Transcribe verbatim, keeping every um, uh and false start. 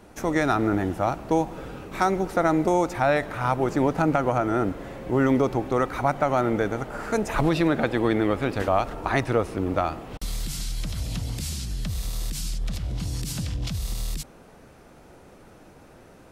추억에 남는 행사, 또 한국 사람도 잘 가보지 못한다고 하는 울릉도 독도를 가봤다고 하는 데 대해서 큰 자부심을 가지고 있는 것을 제가 많이 들었습니다.